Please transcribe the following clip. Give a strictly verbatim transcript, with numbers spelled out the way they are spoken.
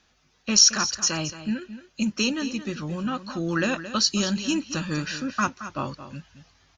Es gab Zeiten, in denen die Bewohner Kohle aus ihren Hinterhöfen abbauten.